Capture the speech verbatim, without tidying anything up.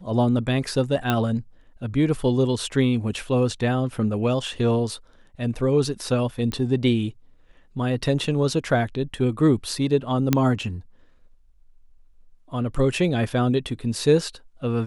along the banks of the Allen, a beautiful little stream which flows down from the Welsh hills and throws itself into the Dee, my attention was attracted to a group seated on the margin. On approaching, I found it to consist of a